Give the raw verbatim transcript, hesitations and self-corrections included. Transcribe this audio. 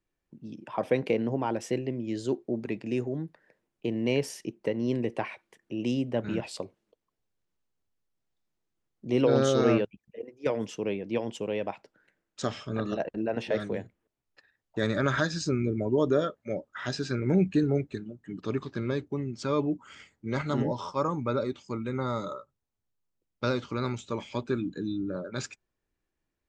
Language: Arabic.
ي- حرفيا كأنهم على سلم يزقوا برجليهم الناس التانيين لتحت. ليه ده مم. بيحصل؟ ليه آه العنصرية دي؟ لأن دي عنصرية، دي عنصرية بحتة. صح. أنا اللي اللي أنا شايفه يعني يعني. يعني أنا حاسس إن الموضوع ده م- حاسس إن ممكن ممكن ممكن بطريقة ما يكون سببه إن إحنا امم. مؤخرا بدأ يدخل لنا بدأ يدخل لنا مصطلحات ال... ال... ناس